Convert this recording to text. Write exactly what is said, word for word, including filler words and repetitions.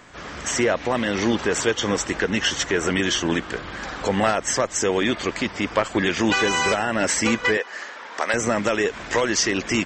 Sija plamen žute svečanosti kad nikšićke zamirišu lipe. Ko mlad svat se ovo jutro kiti, pahulje žute s grana sipe, pa ne znam da li je proljeće ili ti